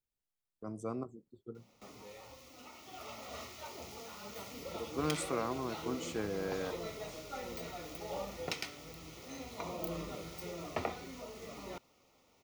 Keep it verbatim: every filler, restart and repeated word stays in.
كان زماننا في التصوير. ربنا يستر يا عم، ما يكونش.